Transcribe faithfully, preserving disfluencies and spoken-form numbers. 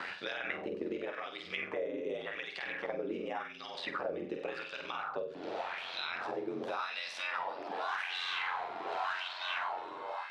veramente incredibile. Probabilmente gli americani che erano lì mi hanno sicuramente preso e fermato. Lancio di Gonzales.